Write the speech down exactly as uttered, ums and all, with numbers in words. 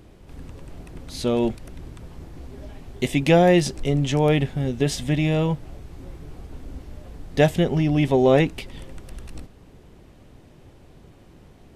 So, if you guys enjoyed uh, this video, definitely leave a like.